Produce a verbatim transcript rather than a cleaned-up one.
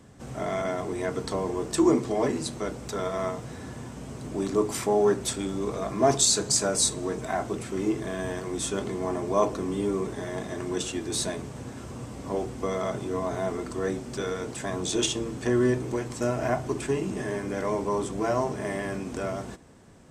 Uh, we have a total of two employees, but uh, we look forward to uh, much success with Appletree, and we certainly want to welcome you and, and wish you the same. Hope uh, you all have a great uh, transition period with uh, Appletree, and that all goes well. And uh,